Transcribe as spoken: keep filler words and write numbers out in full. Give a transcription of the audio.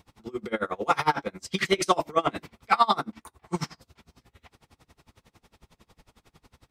Blue barrel. What happens? He takes off running. Gone.